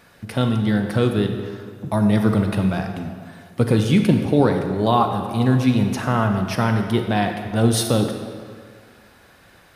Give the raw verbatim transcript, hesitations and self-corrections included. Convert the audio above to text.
coming during COVID are never going to come back, because you can pour a lot of energy and time in trying to get back those folks.